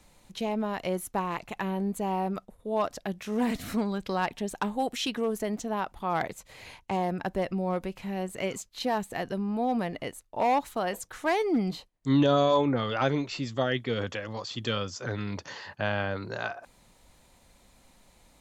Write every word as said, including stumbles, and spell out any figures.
Gemma is back, and um, what a dreadful little actress. I hope she grows into that part um, a bit more, because it's just, at the moment, it's awful. It's cringe. No, no, I think she's very good at what she does, and um, uh,